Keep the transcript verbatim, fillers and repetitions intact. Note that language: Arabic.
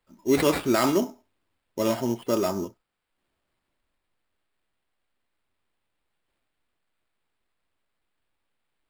وانت واثق اللي عامله ولا محمود مختار اللي عامله؟